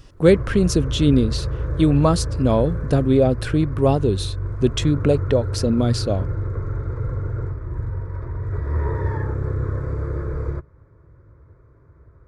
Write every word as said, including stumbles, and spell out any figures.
Great Prince of Genies, you must know that we are three brothers, the two black dogs and myself.